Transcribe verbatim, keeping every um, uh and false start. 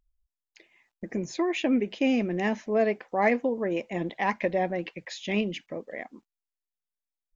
The consortium became an athletic rivalry and academic exchange program.